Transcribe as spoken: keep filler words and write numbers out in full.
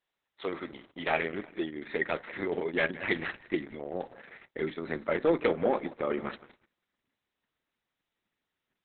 そういうふうにいられるっていう生活をやりたいなっていうのを、牛尾先輩と今日も言っておりました。